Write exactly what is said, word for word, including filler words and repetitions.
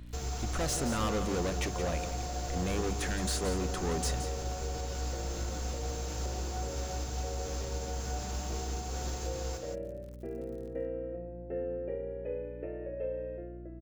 He pressed the knob of the electric light, and Maywood turned slowly towards him.